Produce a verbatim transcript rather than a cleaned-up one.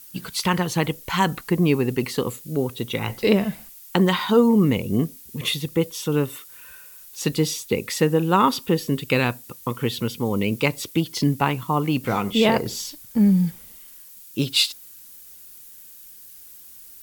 you could stand outside a pub, couldn't you, with a big sort of water jet. Yeah. And the homing, which is a bit sort of sadistic. So the last person to get up on Christmas morning gets beaten by holly branches. Yeah. Mm. Each